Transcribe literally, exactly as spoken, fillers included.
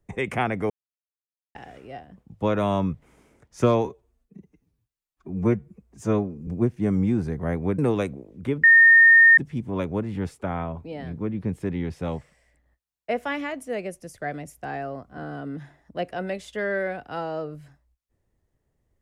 it kind of goes. Uh, yeah. But um, so with so with your music, right? What you know, like give the people like what is your style? Yeah. Like, what do you consider yourself? If I had to, I guess, describe my style, um, like a mixture of